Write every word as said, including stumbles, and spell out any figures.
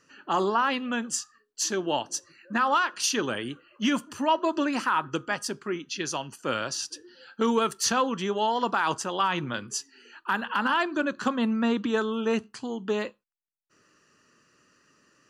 Alignment to what? Now, actually, you've probably had the better preachers on first who have told you all about alignment. And, and I'm going to come in maybe a little bit